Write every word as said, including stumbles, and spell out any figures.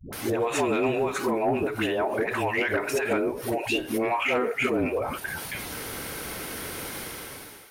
Les reçoit de nombreuses commandes de clients étrangers comme Stefano, Conti ou Marshall Schulenberg.